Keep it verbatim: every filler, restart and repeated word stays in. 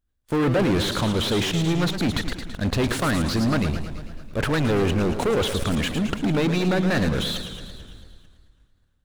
For rebellious conversation we must beat, and take fines in money, but when there is no cause for punishment we may be magnanimous.